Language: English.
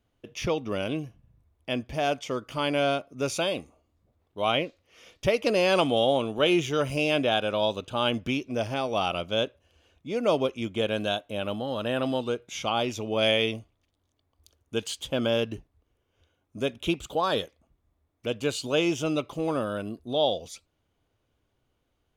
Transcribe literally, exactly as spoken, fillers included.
children and pets are kind of the same, right? Take an animal and raise your hand at it all the time, beating the hell out of it. You know what you get in that animal, an animal that shies away, that's timid, that keeps quiet, that just lays in the corner and lolls.